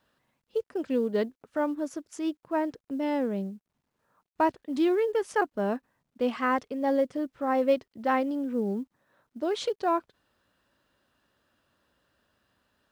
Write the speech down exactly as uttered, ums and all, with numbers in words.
he concluded from her subsequent bearing. But during the supper they had in the little private dining room, though she talked